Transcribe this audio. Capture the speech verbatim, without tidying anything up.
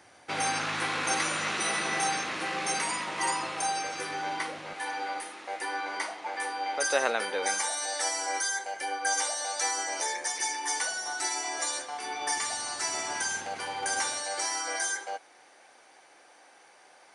What the hell I'm doing?